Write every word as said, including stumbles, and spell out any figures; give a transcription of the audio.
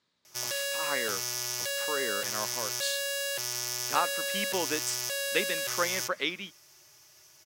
a fire of prayer in our hearts. God, for people that they've been praying for eighty